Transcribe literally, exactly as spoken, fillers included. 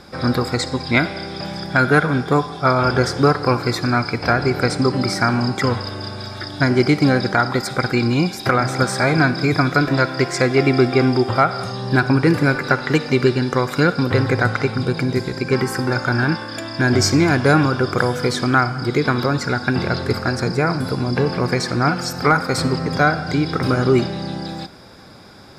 untuk Facebooknya, agar untuk uh, dashboard profesional kita di Facebook bisa muncul. Nah, jadi tinggal kita update seperti ini. Setelah selesai, nanti teman-teman tinggal klik saja di bagian buka. Nah, kemudian tinggal kita klik di bagian profil, kemudian kita klik di bagian titik tiga di sebelah kanan. Nah, di sini ada mode profesional. Jadi teman-teman silahkan diaktifkan saja untuk mode profesional setelah Facebook kita diperbarui.